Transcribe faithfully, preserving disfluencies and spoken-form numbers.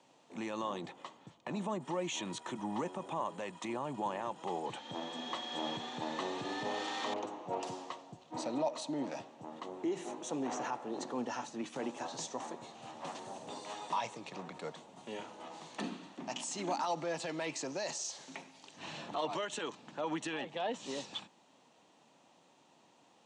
aligned. Any vibrations could rip apart their D I Y outboard. It's a lot smoother. If something's to happen, it's going to have to be fairly catastrophic. I think it'll be good. Yeah. Let's see what Alberto makes of this. Alberto, how are we doing? Hey, guys. Yeah.